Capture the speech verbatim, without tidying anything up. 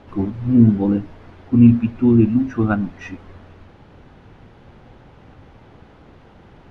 Con Nuvole con il pittore Lucio Ranucci.